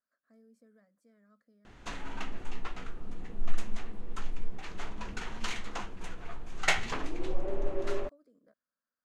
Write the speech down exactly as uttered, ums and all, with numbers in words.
还有一些软件，然后可以让。coding 的，